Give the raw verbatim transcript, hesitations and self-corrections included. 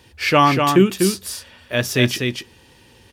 Sean, Sean Toots, Toots, S H